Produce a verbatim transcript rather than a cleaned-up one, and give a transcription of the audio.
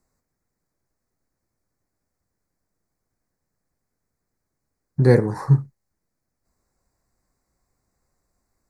Duermo.